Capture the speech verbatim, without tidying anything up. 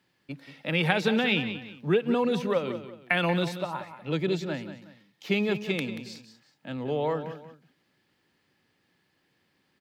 And he has a name written on his robe and on his thigh. Look at his name. King of Kings and Lord